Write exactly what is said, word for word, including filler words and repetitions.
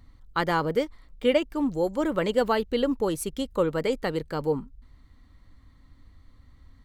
அதாவது, கிடைக்கும் ஒவ்வொரு வணிக வாய்ப்பிலும் போய் சிக்கிக் கொள்வதைத் தவிர்க்கவும்.